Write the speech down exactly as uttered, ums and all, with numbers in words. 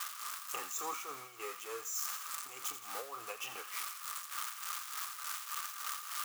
and social media just make him more legendary.